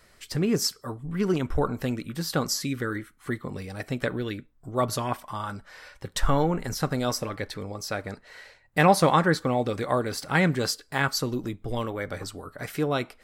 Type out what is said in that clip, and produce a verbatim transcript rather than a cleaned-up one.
to me is a really important thing that you just don't see very frequently. And I think that really rubs off on the tone and something else that I'll get to in one second. And also Andres Guinaldo, the artist, I am just absolutely blown away by his work. I feel like